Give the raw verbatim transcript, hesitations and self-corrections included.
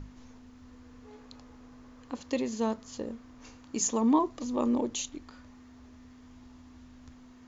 авторизация и сломал позвоночник